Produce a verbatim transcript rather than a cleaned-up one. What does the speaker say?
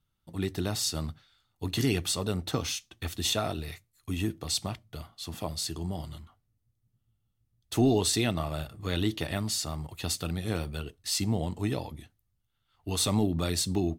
och lite ledsen och greps av den törst efter kärlek och djupa smärta som fanns i romanen. Två år senare var jag lika ensam och kastade mig över Simon och jag, Åsa Mobergs bok